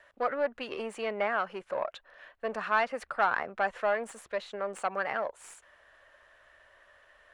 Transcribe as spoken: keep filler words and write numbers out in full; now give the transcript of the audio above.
What would be easier now, he thought, than to hide his crime by throwing suspicion on someone else?